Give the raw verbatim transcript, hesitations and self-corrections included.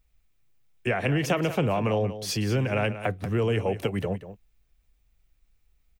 Yeah, Henrique's having a phenomenal season, and I, I really hope that we don't